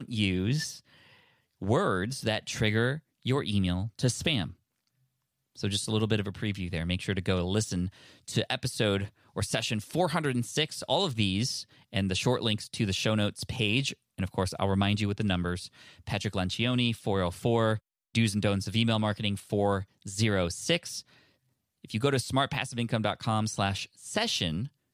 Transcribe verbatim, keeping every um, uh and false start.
use words that trigger your email to spam. So just a little bit of a preview there. Make sure to go listen to episode or session four hundred six, all of these, and the short links to the show notes page. And of course, I'll remind you with the numbers. Patrick Lencioni, four oh four, Do's and Don'ts of Email Marketing, four oh six. If you go to smartpassiveincome.com slash session,